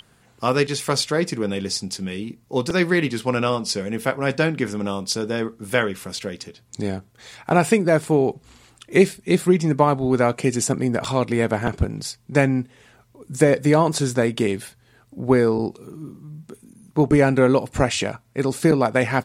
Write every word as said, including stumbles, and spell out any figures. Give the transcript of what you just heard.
Are they just frustrated when they listen to me? Or do they really just want an answer? And in fact, when I don't give them an answer, they're very frustrated. Yeah. And I think, therefore, if if reading the Bible with our kids is something that hardly ever happens, then the, the answers they give will will be under a lot of pressure. It'll feel like they have